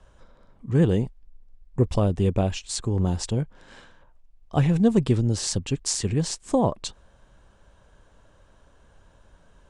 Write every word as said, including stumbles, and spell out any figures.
"Really," replied the abashed schoolmaster, "I have never given the subject serious thought."